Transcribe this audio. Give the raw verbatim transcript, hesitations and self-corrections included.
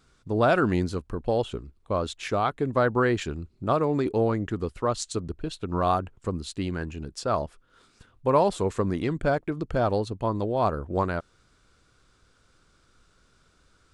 The latter means of propulsion caused shock and vibration not only owing to the thrusts of the piston rod from the steam engine itself, but also from the impact of the paddles upon the water one after